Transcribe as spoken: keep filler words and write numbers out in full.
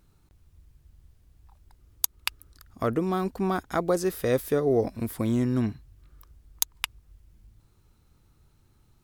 Odumankuma abɔdze fɛɛfɛw wɔ mfonyin no mu.